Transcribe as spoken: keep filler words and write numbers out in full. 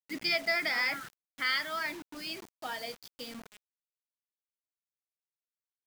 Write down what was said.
Educated at Harrow and Queen's College, Cambridge.